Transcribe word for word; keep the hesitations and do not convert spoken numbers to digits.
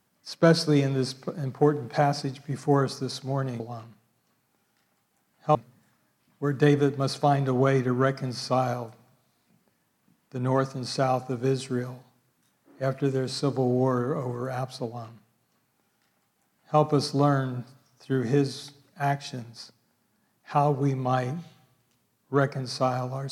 especially in this important passage before us this morning, where David must find a way to reconcile the north and south of Israel after their civil war over Absalom. Help us learn through his actions how we might reconcile ourselves.